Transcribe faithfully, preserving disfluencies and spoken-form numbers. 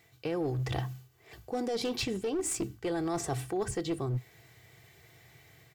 é outra. Quando a gente vence pela nossa força de vontade,